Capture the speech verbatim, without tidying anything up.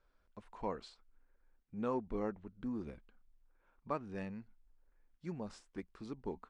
Of course, no bird would do that. But then, you must stick to the book.